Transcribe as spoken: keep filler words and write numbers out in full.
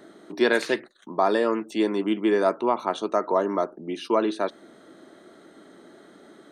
Gutierrezek baleontzien ibilbide datuak jasotako hainbat bisualizazio